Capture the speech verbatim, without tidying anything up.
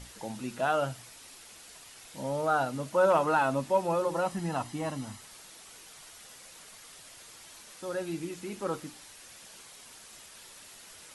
complicada. Hola, no puedo hablar, no puedo mover los brazos ni las piernas. Sobreviví, sí, pero si...